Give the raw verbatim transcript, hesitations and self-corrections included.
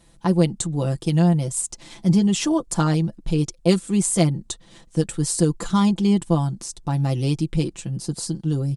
I went to work in earnest, and in a short time paid every cent that was so kindly advanced by my lady patrons of Saint Louis.